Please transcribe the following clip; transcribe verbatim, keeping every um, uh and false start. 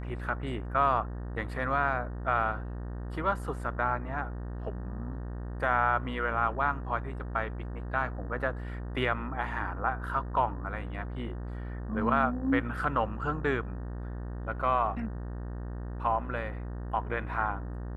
ผิดครับพี่ก็อย่างเช่นว่าเอ่อคิดว่าสุดสัปดาห์เนี้ยผมจะมีเวลาว่างพอที่จะไปปิกนิกได้ผมก็จะเตรียมอาหารและข้าวกล่องอะไรอย่างเงี้ยพี่หอืรือว่าเป็นมขนมเครื่องดื่มแล้วก็ค่ะพร้อมเลยออกเดินทาง